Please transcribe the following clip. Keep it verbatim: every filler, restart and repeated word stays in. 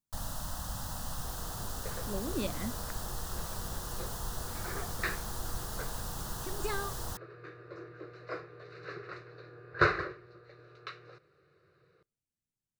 龙眼，青椒，